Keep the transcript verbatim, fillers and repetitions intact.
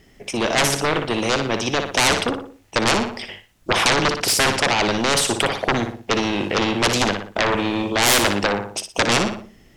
لأسجارد اللي هي المدينة بتاعته، تمام، وحاولت تسيطر على الناس وتحكم المدينة أو العالم دوت، تمام.